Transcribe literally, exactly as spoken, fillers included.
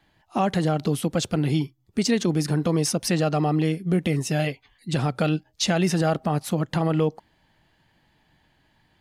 आठ हज़ार दो सौ पचपन रही। पिछले चौबीस घंटों में सबसे ज़्यादा मामले ब्रिटेन से आए, जहां कल छियालीस हज़ार पाँच सौ अट्ठावन लोग